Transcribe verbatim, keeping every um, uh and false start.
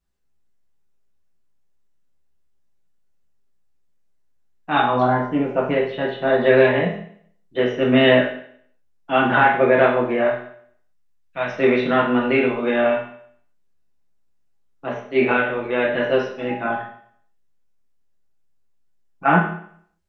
हाँ, वाराणसी में काफी अच्छा अच्छा जगह है। जैसे में अ, घाट वगैरह हो गया, काशी विश्वनाथ मंदिर हो गया, अस्सी घाट हो गया, दशाश्वमेध घाट। हाँ।